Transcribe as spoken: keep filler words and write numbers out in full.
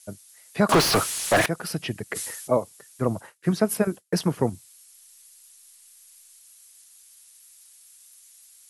فيها قصة، يعني فيها قصة تشدّك. آه، دراما. في مسلسل اسمه From.